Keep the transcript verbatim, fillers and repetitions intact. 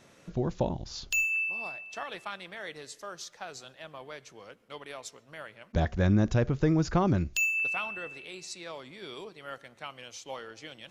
for false. Boy, Charlie finally married his first cousin, Emma Wedgwood. Nobody else would marry him. Back then, that type of thing was common. The founder of the A C L U, the American Communist Lawyers Union.